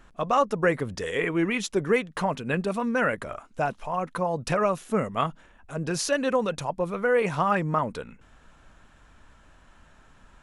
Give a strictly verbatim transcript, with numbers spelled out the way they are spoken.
About the break of day, we reached the great continent of America, that part called Terra Firma, and descended on the top of a very high mountain.